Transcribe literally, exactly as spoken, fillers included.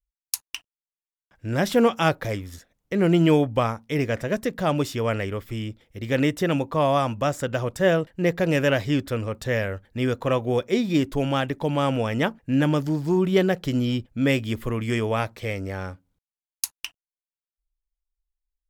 National Archives ino ni nyumba iri gatagati ka muciĩ wa Nairobi iriganĩtie na mũkawa wa Ambassador Hotel na Kang'ethera Hilton Hotel. Niwe koragwo ĩigĩtwo maandĩko ma mwanya na mathuthuria na kinyi megiĩ bũrũri ũyũ wa Kenya.